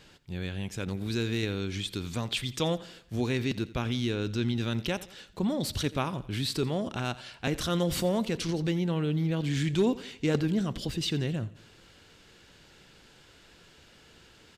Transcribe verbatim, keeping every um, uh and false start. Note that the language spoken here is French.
Et oui, rien que ça. Donc vous avez euh, juste vingt-huit ans, vous rêvez de Paris euh, deux mille vingt-quatre. Comment on se prépare justement à, à être un enfant qui a toujours baigné dans l'univers du judo et à devenir un professionnel ?